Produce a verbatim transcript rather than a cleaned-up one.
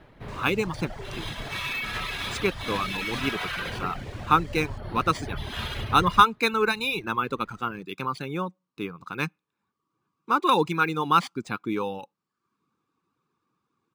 入れませんっていう。チケットあのもぎるときにさ、半券渡すじゃん。あの半券の裏に名前とか書かないといけませんよっていうのとかね。まあ、あとはお決まりのマスク着用